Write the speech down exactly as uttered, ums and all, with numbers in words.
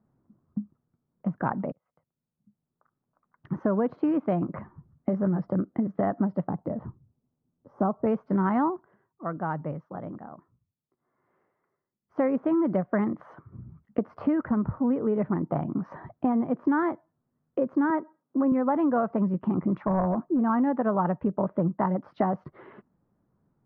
is God-based. So which do you think is the most is the most effective? Self-based denial or God-based letting go? So are you seeing the difference? It's two completely different things. And it's not, it's not, when you're letting go of things you can't control, you know, I know that a lot of people think that it's just